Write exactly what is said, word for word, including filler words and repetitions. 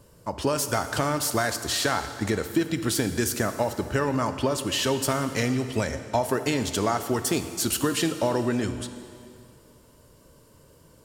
Plus.com slash The Shot to get a fifty percent discount off the Paramount Plus with Showtime annual plan. Offer ends July fourteenth. Subscription auto-renews.